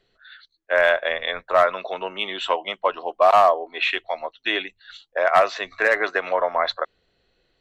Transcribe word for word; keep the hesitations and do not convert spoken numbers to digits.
É, é, entrar num condomínio, isso alguém pode roubar ou mexer com a moto dele, é, as entregas demoram mais para